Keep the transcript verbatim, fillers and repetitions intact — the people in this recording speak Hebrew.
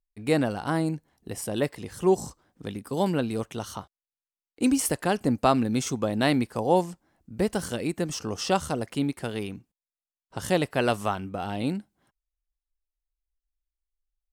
לגן על העין, לסלק לכלוך ולגרום לה להיות לחה. אם הסתכלתם פעם למישהו בעיניים מקרוב, בטח ראיתם שלושה חלקים עיקריים. החלק הלבן בעין,